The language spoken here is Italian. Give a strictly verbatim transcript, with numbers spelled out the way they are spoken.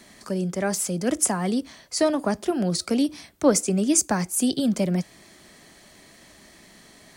I muscoli interossei dorsali sono quattro muscoli posti negli spazi intermettali